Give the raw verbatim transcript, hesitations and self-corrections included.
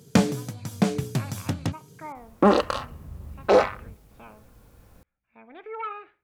Whenever you want.